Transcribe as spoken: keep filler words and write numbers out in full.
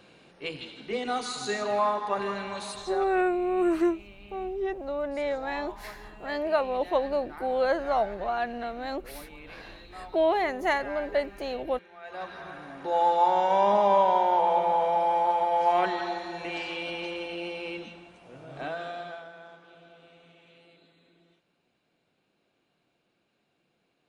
اهدنا الصراط المستقيم คิดดูดิแม่งแม่งกลับมาคบกับกูแค่สองวันนะแม่งกูเห็นแชทมันไปจีบคน